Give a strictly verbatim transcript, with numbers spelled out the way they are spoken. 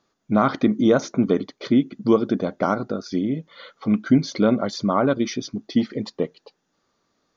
Nach dem Ersten Weltkrieg wurde der Gardasee von Künstlern als malerisches Motiv entdeckt.